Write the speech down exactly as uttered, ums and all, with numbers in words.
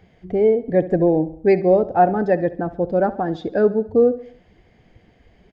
Te gırtıbu ve got armanca gırtna fotoğraf anşi öbuku